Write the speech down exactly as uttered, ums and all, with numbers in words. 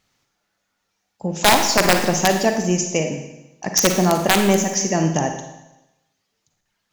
Ho fa sobre el traçat ja existent, excepte en el tram més accidentat.